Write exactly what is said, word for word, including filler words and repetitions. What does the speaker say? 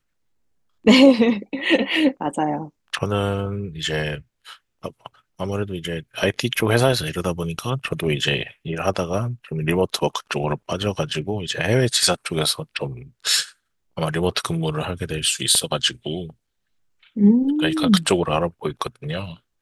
네. 맞아요. 저는 이제 아- 아무래도 이제 아이티 쪽 회사에서 일하다 보니까 저도 이제 일하다가 좀 리모트 워크 쪽으로 빠져가지고 이제 해외 지사 쪽에서 좀 아마 리모트 근무를 하게 될 수 있어가지고 그러니까 음, 그쪽으로 알아보고 있거든요.